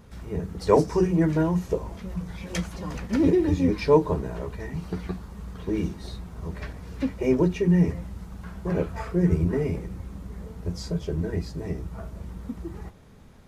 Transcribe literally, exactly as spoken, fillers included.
Yeah, don't put it in your mouth, though. No, please don't. Because you choke on that, okay? Please. Okay. Hey, what's your name? What a pretty name. That's such a nice name.